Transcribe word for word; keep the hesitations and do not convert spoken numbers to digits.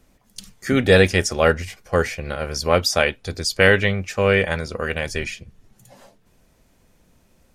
Koo dedicates a large portion of his website to disparaging Choi and his organization.